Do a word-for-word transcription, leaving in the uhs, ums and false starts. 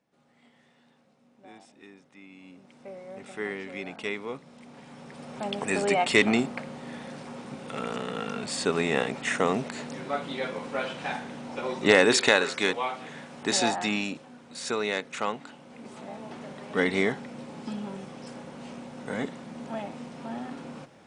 This is the inferior vena cava. This is the kidney, uh, celiac trunk. You're lucky you have a fresh cat. Yeah, this cat is good. This is the celiac trunk, right here. Mm-hmm. Right? Wait, what?